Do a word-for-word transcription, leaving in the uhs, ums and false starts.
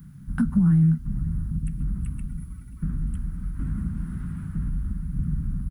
Acquire.